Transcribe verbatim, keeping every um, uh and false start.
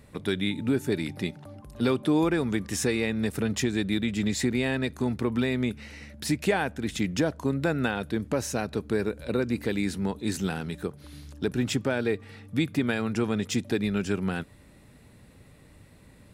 di due feriti. L'autore, un ventiseienne francese di origini siriane con problemi psichiatrici, già condannato in passato per radicalismo islamico. La principale vittima è un giovane cittadino germano.